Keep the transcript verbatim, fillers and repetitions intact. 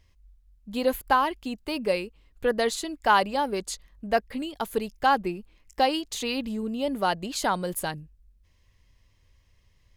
ਗ੍ਰਿਫਤਾਰ ਕੀਤੇ ਗਏ ਪ੍ਰਦਰਸ਼ਨਕਾਰੀਆਂ ਵਿੱਚ ਦੱਖਣੀ ਅਫ਼ਰੀਕਾ ਦੇ ਕਈ ਟਰੇਡ ਯੂਨੀਅਨਵਾਦੀ ਸ਼ਾਮਲ ਸਨ।